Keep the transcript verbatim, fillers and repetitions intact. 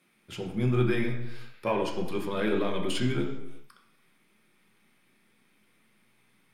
Soms mindere dingen. Paulus komt terug van een hele lange blessure.